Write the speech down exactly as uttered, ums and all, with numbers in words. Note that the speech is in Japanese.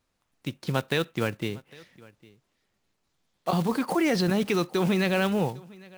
って決まったよって言われて、あ、僕コリアじゃないけどって思いながらも、